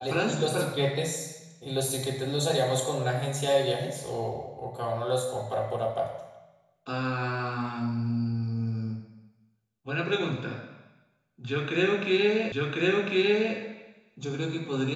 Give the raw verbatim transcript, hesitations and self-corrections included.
Fran, ¿Y los Fran, tiquetes? ¿Y los tiquetes los haríamos con una agencia de viajes o, o cada uno los compra por aparte? ah, mm, buena pregunta. Yo creo que, yo creo que, yo creo que podría